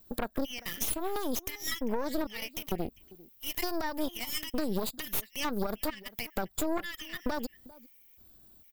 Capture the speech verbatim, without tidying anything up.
ಪ್ರಕ್ರಿಯೆನ ಸುಮ್ಮನೆ ಇಷ್ಟೆಲ್ಲ ಗೋಜಲು ಬೆಳೀತಿದ್ದೀರಿ. ಇದರಿಂದಾಗಿ ಎಷ್ಟು ವ್ಯರ್ಥ ಚೂರ